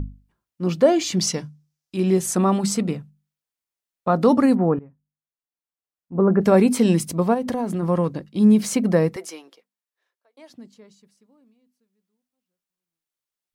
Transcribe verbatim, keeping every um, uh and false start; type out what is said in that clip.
Нуждающимся или самому себе? По доброй воле. Благотворительность бывает разного рода, и не всегда это деньги. Конечно, чаще всего имеются в виду...